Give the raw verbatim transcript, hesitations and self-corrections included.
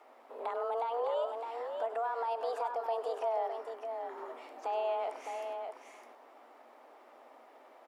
Dan memenangi peluang My B satu titik tiga. Saya... saya